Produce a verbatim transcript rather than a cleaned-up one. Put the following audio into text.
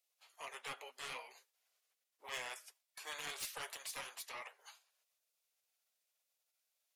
on a double bill with Kuno's Frankenstein's Daughter.